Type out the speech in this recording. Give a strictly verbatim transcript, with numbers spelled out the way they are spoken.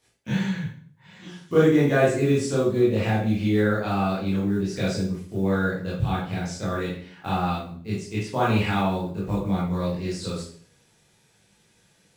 But again, guys, it is so good to have you here. Uh, you know, we were discussing before the podcast started. Um, it's it's funny how the Pokemon world is so